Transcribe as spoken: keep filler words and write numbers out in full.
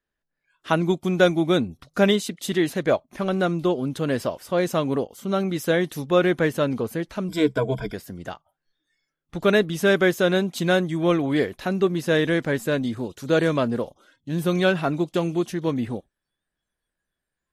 한국군당국은 북한이 십칠일 새벽 평안남도 온천에서 서해상으로 순항미사일 두 발을 발사한 것을 탐지했다고 밝혔습니다. 북한의 미사일 발사는 지난 유월 오일 탄도미사일을 발사한 이후 두 달여 만으로 윤석열 한국정부 출범 이후